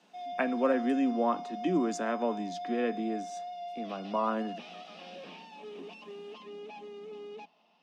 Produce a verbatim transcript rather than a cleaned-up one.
And what I really want to do is I have all these great ideas in my mind.